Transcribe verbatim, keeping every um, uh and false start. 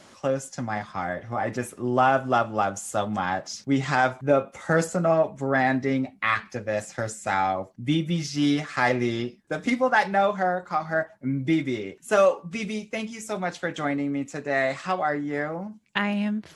close to my heart, who I just love, love, love so much. We have the personal branding activist herself, B B G Hailey. The people that know her call her B B. So B B, thank you so much for joining me today. How are you? I am